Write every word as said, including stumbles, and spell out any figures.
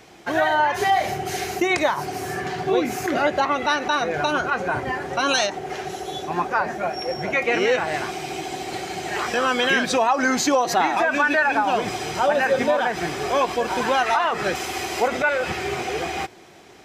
dua, tiga. Wih, tahan, tahan, tahan, tahan, tahan lah ya. Memakas. Bikin germera ya. Tema mina. Kim so how luciosa. Kim bandera kau. Bandera Timor Leste. Oh, Portugal. Ah, Portugal.